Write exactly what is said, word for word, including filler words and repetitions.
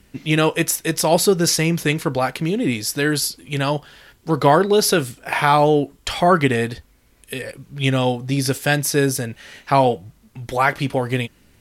You know, it's it's also the same thing for black communities. There's, you know, regardless of how targeted, you know, these offenses and how black people are getting